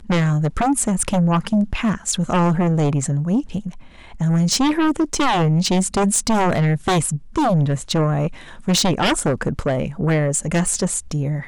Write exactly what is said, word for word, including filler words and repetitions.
Now the princess came walking past with all her ladies in waiting, and when she heard the tune she stood still and her face beamed with joy, for she also could play Where's Augustus Dear.